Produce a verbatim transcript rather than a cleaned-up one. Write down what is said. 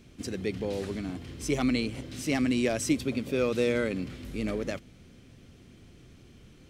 To the big bowl, we're gonna see how many see how many uh, seats we can fill there, and you know with that.